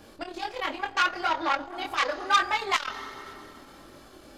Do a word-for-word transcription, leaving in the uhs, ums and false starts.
มันเยอะขนาดที่มันตามไปหลอกหลอนคุณในฝันแล้วคุณนอนไม่หลับ